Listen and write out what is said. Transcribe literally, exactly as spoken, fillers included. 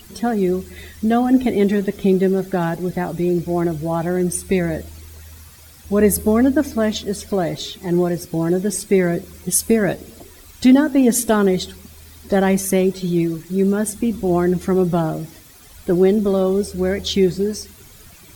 I tell you, no one can enter the kingdom of God without being born of water and Spirit. What is born of the flesh is flesh, and what is born of the Spirit is spirit. Do not be astonished that I say to you, you must be born from above. The wind blows where it chooses,